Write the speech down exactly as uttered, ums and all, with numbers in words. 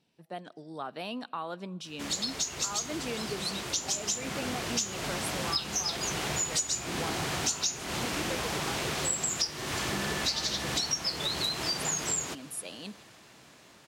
I've been loving Olive and June. Olive and June gives you everything that you need for a salon quality manicure in one box. It's insane.